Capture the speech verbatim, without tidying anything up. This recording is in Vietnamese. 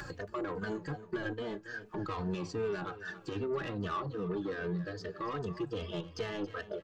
người ta bắt đầu nâng cấp lên đó em, không còn ngày xưa là chỉ cái quán ăn nhỏ, nhưng mà bây giờ người ta sẽ có những cái nhà hàng chay và đẹp